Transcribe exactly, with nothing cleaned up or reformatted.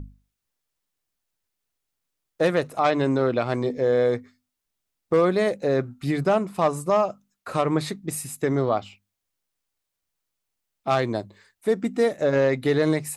Evet, aynen öyle. Hani e, böyle e, birden fazla karmaşık bir sistemi var. Aynen. Ve bir de e, geleneksel